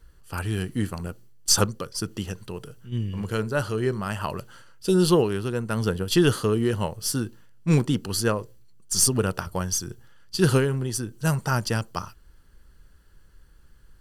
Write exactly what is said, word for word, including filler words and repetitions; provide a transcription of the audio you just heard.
法律的预防的成本是低很多的。嗯，我们可能在合约买好了，甚至说我有时候跟当事人说，其实合约齁是目的不是要只是为了打官司，其实合约的目的是让大家把